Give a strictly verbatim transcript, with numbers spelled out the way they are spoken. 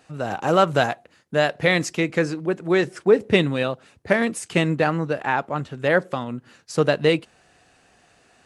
that. I love that. That parents can, because with, with, with Pinwheel, parents can download the app onto their phone so that they